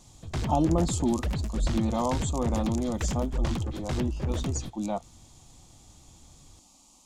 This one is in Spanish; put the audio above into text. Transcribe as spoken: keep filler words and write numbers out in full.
Al-Mansur se consideraba un soberano universal con autoridad religiosa y secular.